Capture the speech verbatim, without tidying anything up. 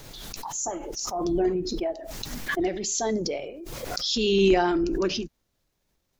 a site that's called Learning Together. And every Sunday, he, um, what he